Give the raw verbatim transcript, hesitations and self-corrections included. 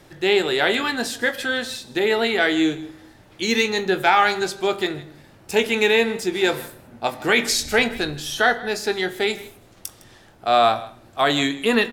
daily? Are you in the Scriptures daily? Are you eating and devouring this book and taking it in to be of, of great strength and sharpness in your faith? Uh, are you in it